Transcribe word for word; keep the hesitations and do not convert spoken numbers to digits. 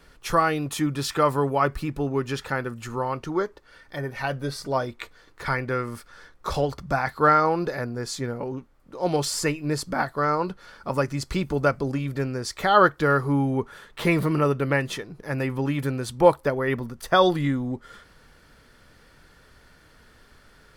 trying to discover why people were just kind of drawn to it, and it had this like kind of cult background and this, you know, almost Satanist background of like these people that believed in this character who came from another dimension, and they believed in this book that were able to tell you